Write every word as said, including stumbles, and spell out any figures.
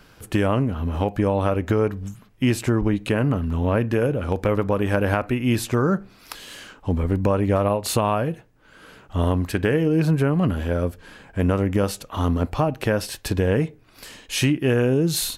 DeYoung. I hope you all had a good Easter weekend. I know I did. I hope everybody had a happy Easter. Hope everybody got outside. Um, today, ladies and gentlemen, I have another guest on my podcast today. She is